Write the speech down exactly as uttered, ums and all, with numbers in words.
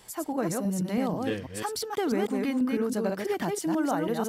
사고가 있었는데요. 네. 삼십 대 외국인 근로자가 크게 다친 걸로 알려졌습니다.